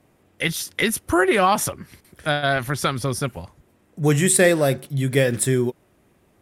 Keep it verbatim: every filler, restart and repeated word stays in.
it's it's pretty awesome uh, for something so simple. Would you say like you get into